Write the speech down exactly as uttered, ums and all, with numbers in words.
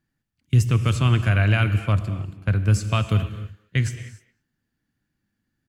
Este o persoană care aleargă foarte mult, care dă sfaturi ex-